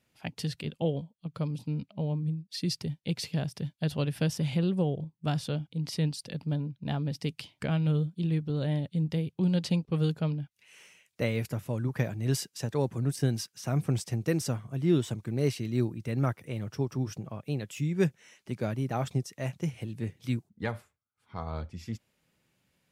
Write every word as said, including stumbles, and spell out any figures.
faktisk et år at komme sådan over min sidste ekskæreste. Jeg tror, det første halve år var så intenst, at man nærmest ikke gør noget i løbet af en dag, uden at tænke på vedkommende. Derefter får Luca og Niels sat ord på nutidens samfundstendenser og livet som gymnasieelev i Danmark anno to tusind og enogtyve. Det gør det i et afsnit af Det halve liv. Jeg har de sidste